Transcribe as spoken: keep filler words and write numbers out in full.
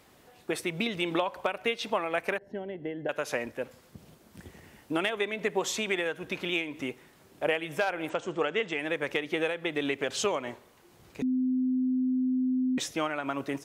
Questi building block partecipano alla creazione del data center. Non è ovviamente possibile da tutti i clienti realizzare un'infrastruttura del genere perché richiederebbe delle persone che gestione la manutenzione